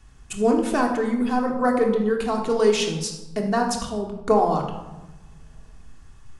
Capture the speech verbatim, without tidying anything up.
There's one factor you haven't reckoned in your calculations, and that's called God.